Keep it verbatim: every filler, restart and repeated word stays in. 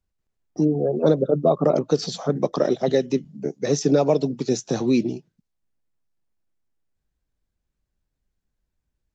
يعني انا بحب اقرا القصص واحب اقرا الحاجات دي، ب- بحس انها برضو بتستهويني.